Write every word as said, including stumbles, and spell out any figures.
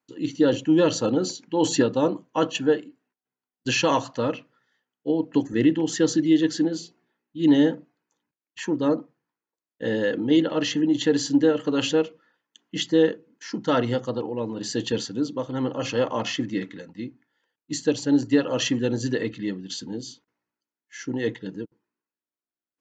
ihtiyaç duyarsanız dosyadan aç ve dışa aktar. Outlook veri dosyası diyeceksiniz. Yine şuradan e, mail arşivin içerisinde arkadaşlar işte şu tarihe kadar olanları seçersiniz. Bakın hemen aşağıya arşiv diye eklendi. İsterseniz diğer arşivlerinizi de ekleyebilirsiniz. Şunu ekledim.